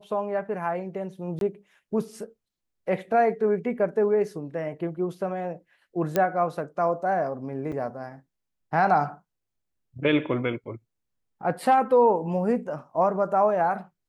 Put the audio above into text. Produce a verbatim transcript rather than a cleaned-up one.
Song या फिर high intense music कुछ एक्स्ट्रा एक्टिविटी करते हुए सुनते हैं, क्योंकि उस समय ऊर्जा का आवश्यकता होता है और मिल ही जाता है है ना। बिल्कुल बिल्कुल। अच्छा तो मोहित और बताओ यार,